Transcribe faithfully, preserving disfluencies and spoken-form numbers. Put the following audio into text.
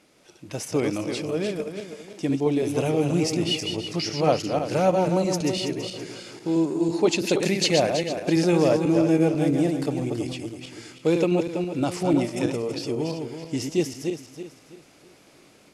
достойного человека, тем более здравомыслящего. Вот уж важно, здравомыслящего. Хочется кричать, призывать, но, наверное, нет кому и нечего. Поэтому на фоне этого всего, естественно,